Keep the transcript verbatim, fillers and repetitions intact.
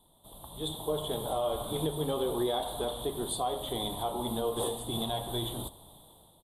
Just a question, uh, even if we know that it reacts to that particular side chain, how do we know that it's the inactivation